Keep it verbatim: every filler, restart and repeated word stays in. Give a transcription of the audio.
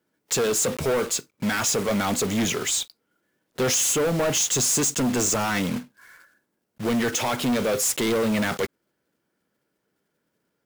to support massive amounts of users. There's so much to system design when you're talking about scaling an application.